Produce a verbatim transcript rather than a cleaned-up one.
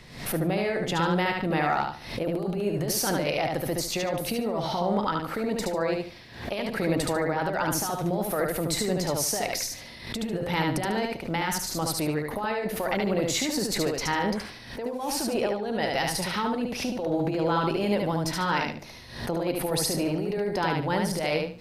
For Mayor John McNamara, it will be this Sunday at the Fitzgerald Funeral Home on Crematory and Crematory rather on South Mulford from two until six. Due to the pandemic, masks must be required for anyone who chooses to attend. There will also be a limit as to how many people will be allowed in at one time. The late Forest City leader died Wednesday.